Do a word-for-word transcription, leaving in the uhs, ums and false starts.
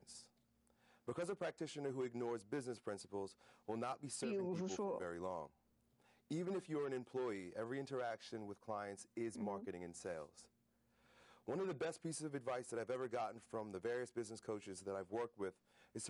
Because a practitioner who ignores business principles will not be serving people for very long. Even if you're an employee, every interaction with clients is marketing and sales. One of the best pieces of advice that I've ever gotten from the various business coaches that I've worked with is to